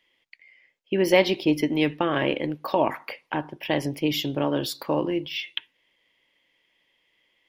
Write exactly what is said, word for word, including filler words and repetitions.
He was educated nearby in Cork at the Presentation Brothers College.